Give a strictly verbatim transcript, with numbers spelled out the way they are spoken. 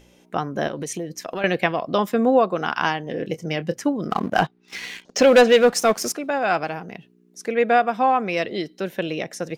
och beslutsfattande, vad det nu kan vara. De förmågorna är nu lite mer betonande. Tror du att vi vuxna också skulle behöva öva det här mer? Skulle vi behöva ha mer ytor för lek så att vi